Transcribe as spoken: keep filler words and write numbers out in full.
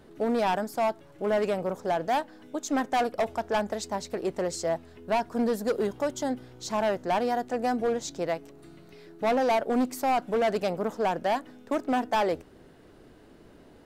o'n yarim soat bo'ladigan guruhlarda uch martalik ovqatlantirish tashkil etilishi va kunduzgi uyqu uchun sharoitlar yaratilgan bo'lishi kerak. Bolalar o'n ikki soat bo'ladigan guruhlarda to'rt martalik